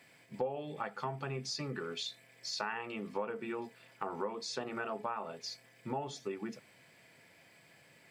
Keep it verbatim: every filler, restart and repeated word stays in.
Ball accompanied singers, sang in vaudeville, and wrote sentimental ballads, mostly with